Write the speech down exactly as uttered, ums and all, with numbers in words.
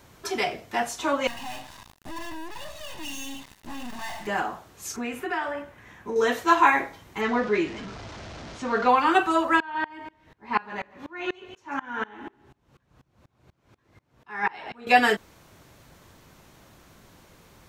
today. That's totally okay. Maybe we let go. Squeeze the belly, lift the heart, and we're breathing. So we're going on a boat ride. We're having a great time. All right, we're gonna